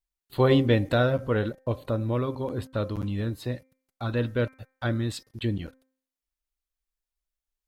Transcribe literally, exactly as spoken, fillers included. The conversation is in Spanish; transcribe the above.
Fue inventada por el oftalmólogo estadounidense Adelbert Ames júnior